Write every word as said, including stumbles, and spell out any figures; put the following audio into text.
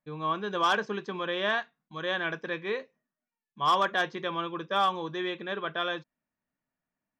இவங்க வந்து இந்த வார்டு சுழற்சி முறைய முறையா நடத்துறதுக்கு மாவட்ட ஆட்சியர்கிட்ட மனு கொடுத்தா அவங்க உதவி இயக்குனர் வட்டார